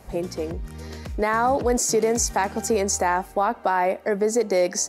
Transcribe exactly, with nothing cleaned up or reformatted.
painting. Now, when students, faculty, and staff walk by or visit digs,